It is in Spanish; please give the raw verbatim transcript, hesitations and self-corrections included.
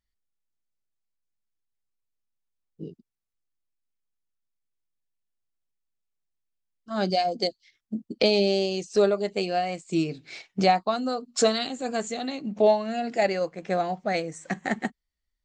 No, ya, ya, eh, eso es lo que te iba a decir. Ya cuando suenen esas canciones, pon el karaoke, que vamos para esa.